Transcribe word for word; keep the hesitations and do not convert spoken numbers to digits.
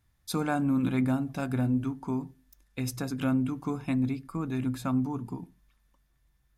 Sola nun reganta grandduko estas Grandduko Henriko de Luksemburgo.